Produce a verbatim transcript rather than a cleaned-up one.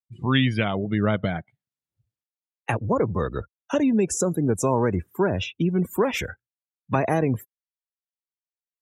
Freeze out. We'll be right back. At Whataburger, how do you make something that's already fresh even fresher? By adding